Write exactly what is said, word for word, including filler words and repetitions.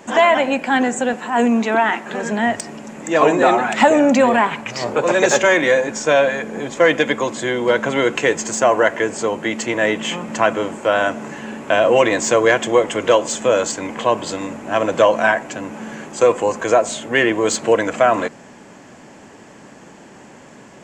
It's there that you kind of sort of honed your act, wasn't it? Yeah, honed, in, in, act, honed yeah. your act. Well, in Australia, it's uh, it was very difficult to, because uh, we were kids, to sell records or be teenage type of uh, uh, audience. So we had to work to adults first in clubs and have an adult act and so forth, because that's really we were supporting the family.